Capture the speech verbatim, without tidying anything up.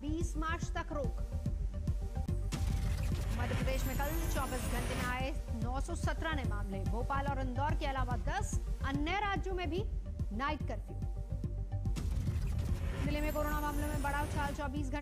बीस मार्च तक रोक। मध्य प्रदेश में कल चौबीस घंटे में आए नौ सौ सत्रह नए मामले। भोपाल और इंदौर के अलावा दस अन्य राज्यों में भी नाइट कर्फ्यू। दिल्ली में कोरोना मामलों में बड़ा उछाल। चौबीस घंटे